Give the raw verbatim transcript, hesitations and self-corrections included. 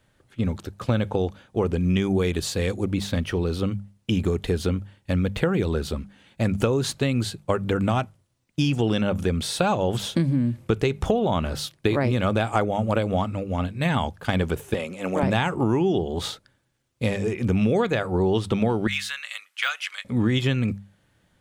You know, the clinical or the new way to say it would be sensualism, egotism, and materialism. And those things are, they're not evil in of themselves, mm-hmm. but they pull on us. They, right. You know, that I want what I want and don't want it now kind of a thing. And when right. that rules, uh, the more that rules, the more reason and judgment, reason